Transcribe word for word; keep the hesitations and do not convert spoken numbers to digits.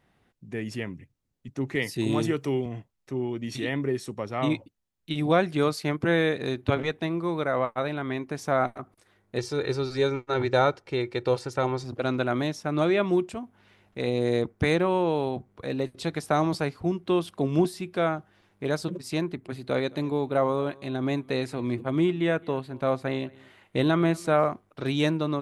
de diciembre. ¿Y tú qué? ¿Cómo ha Sí. sido tu, tu Y, diciembre, tu y- pasado? igual yo siempre, eh, todavía tengo grabada en la mente esa, eso- esos días de Navidad que, que todos estábamos esperando en la mesa. No había mucho, eh, pero el hecho de que estábamos ahí juntos con música era suficiente. Y pues si todavía tengo grabado en la mente eso, mi familia, todos sentados ahí en la mesa, riéndonos.